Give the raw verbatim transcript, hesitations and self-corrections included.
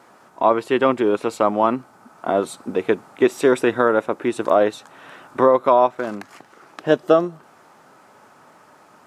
Obviously don't do this to someone, as they could get seriously hurt if a piece of ice broke off and hit them.